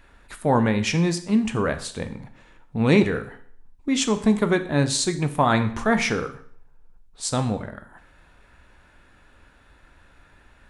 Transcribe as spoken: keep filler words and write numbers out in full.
formation is interesting. Later, we shall think of it as signifying pressure somewhere.